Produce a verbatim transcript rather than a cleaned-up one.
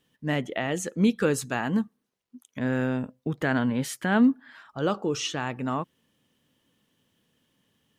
megy ez, miközben ö, utána néztem, a lakosságnak